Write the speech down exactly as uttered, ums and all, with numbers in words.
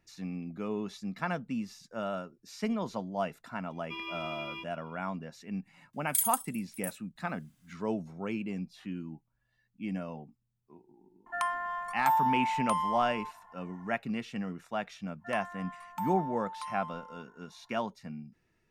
and ghosts and kind of these uh, signals of life kind of like uh, that around us. And when I've talked to these guests, we kind of drove right into, you know, affirmation of life, a recognition and reflection of death. And your works have a, a, a skeleton